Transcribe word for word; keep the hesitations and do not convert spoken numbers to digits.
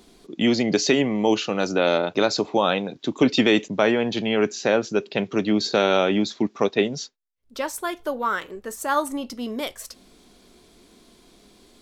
using the same motion as the glass of wine to cultivate bioengineered cells that can produce uh, useful proteins. Just like the wine, the cells need to be mixed.